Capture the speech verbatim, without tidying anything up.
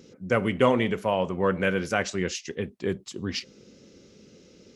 that we don't need to follow the word, and that it is actually a it, it